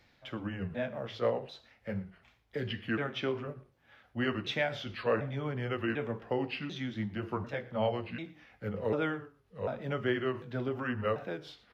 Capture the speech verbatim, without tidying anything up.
to reinvent ourselves and educate our children. We have a chance to try new and innovative approaches using different technology and other uh, innovative delivery methods.